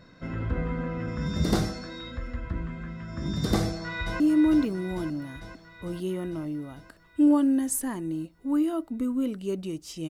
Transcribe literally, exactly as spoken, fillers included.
Yemondi ng'uon ng'a oyeyo noywak. Ng'uon na sani, wuoyo ok bi wil gi odiochieng'.